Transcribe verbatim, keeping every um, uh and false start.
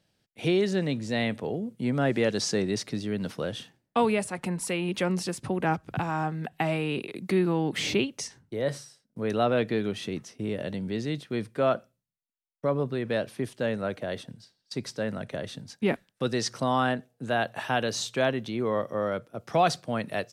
Here's an example. You may be able to see this because you're in the flesh. Oh, yes, I can see. John's just pulled up um, a Google Sheet. Yes, we love our Google Sheets here at Envisage. We've got probably about fifteen locations, sixteen locations. Yeah. For this client that had a strategy or, or a, a price point at